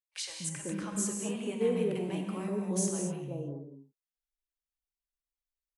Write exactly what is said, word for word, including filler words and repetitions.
Actions can become severely anemic and may grow more slowly.